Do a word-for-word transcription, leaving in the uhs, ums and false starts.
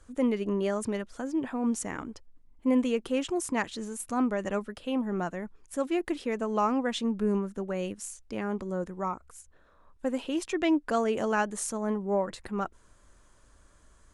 The knitting needles made a pleasant home sound, and in the occasional snatches of slumber that overcame her mother, Sylvia could hear the long rushing boom of the waves down below the rocks, for the Haysterbank gully allowed the sullen roar to come up.